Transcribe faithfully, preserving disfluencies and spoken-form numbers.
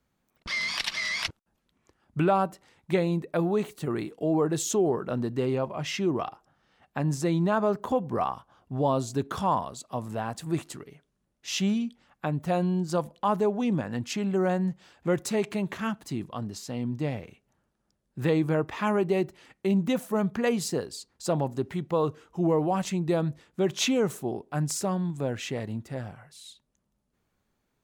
Blood gained a victory over the sword on the day of Ashura, and Zainab al-Kubra was the cause of that victory. She and tens of other women and children were taken captive on the same day. They were paraded in different places. Some of the people who were watching them were cheerful, and some were shedding tears.